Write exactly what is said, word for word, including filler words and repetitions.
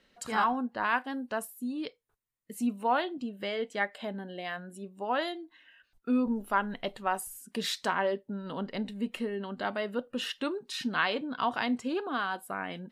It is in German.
Trauen ja. darin, dass sie, sie wollen die Welt ja kennenlernen. Sie wollen irgendwann etwas gestalten und entwickeln und dabei wird bestimmt Schneiden auch ein Thema sein.